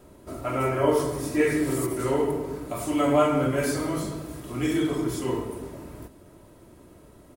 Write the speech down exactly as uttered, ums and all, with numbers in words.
ανανεώσει τη σχέση με τον Θεό, αφού λαμβάνουμε μέσα μας τον ίδιο τον Χριστό.